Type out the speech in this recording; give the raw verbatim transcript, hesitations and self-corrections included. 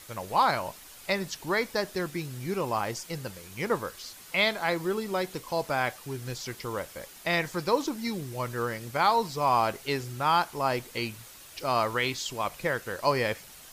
in a while, and it's great that they're being utilized in the main universe. And I really like the callback with Mister Terrific. And for those of you wondering, Val Zod is not like a uh, race swap character. Oh yeah, if,